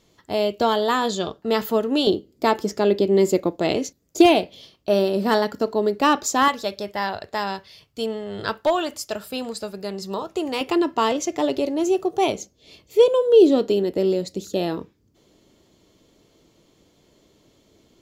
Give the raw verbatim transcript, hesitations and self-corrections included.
ε, το αλλάζω με αφορμή κάποιες καλοκαιρινές διακοπές και ε, γαλακτοκομικά ψάρια και τα, τα, την απόλυτη στροφή μου στο βεγγανισμό την έκανα πάλι σε καλοκαιρινές διακοπές. Δεν νομίζω ότι είναι τελείως τυχαίο.